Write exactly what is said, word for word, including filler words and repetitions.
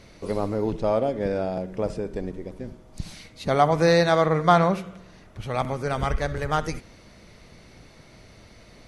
Lo que más me gusta ahora que da clase de tecnificación. Si hablamos de Navarro Hermanos, pues hablamos de una marca emblemática.